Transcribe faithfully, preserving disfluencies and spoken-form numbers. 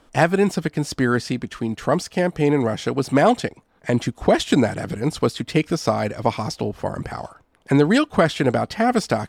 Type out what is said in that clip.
Evidence of a conspiracy between Trump's campaign and Russia was mounting, and to question that evidence was to take the side of a hostile foreign power. And the real question about Tavistock